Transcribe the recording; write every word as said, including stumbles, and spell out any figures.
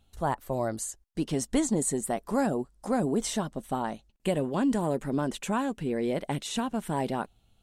platforms. Because businesses that grow, grow with Shopify. Get a one dollar per month trial period at shopify dot com.